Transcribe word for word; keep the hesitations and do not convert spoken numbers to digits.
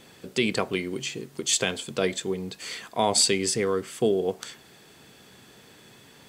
D W, which which stands for data wind, R C zero four.